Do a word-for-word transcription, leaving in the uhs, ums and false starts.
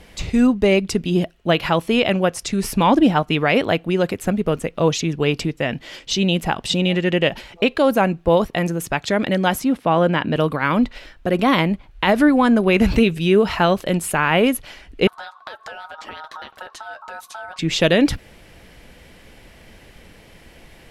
too big to be like healthy and what's too small to be healthy, right? Like we look at some people and say, oh, she's way too thin. She needs help. She needed it. It goes on both ends of the spectrum. And unless you fall in that middle ground, but again, everyone, the way that they view health and size, it, you shouldn't.